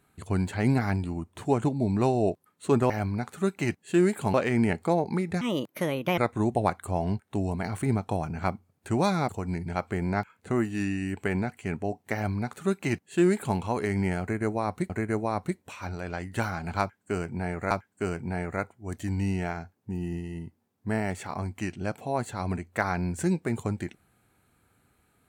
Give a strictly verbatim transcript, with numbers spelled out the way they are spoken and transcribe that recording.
คนใช้งานอยู่ทั่วทุกมุมโลกส่วนตัวแอมนักธุรกิจชีวิตของตัวเองเนี่ยก็ไม่ได้เคยได้รับรู้ประวัติของตัวแมคอาฟี่มาก่อนนะครับถือว่าคนหนึ่งนะครับเป็นนักเทคโนโลยีเป็นนักเขียนโปรแกรมนักธุรกิจชีวิตของเขาเองเนี่ยเรียกได้ว่าพลิกเรียกได้ว่าพลิกผันหลายๆอย่างนะครับเกิดในรัฐเกิดในรัฐเวอร์จิเนียมีแม่ชาวอังกฤษและพ่อชาวอเมริกันซึ่งเป็นคนติด